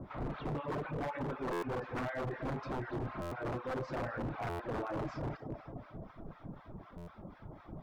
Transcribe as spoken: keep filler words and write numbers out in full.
Lower combined with the window fire different to the low center and high lights.